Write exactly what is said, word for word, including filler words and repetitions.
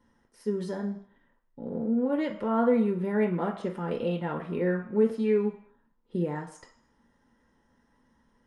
"Susan, would it bother you very much if I ate out here with you?" he asked.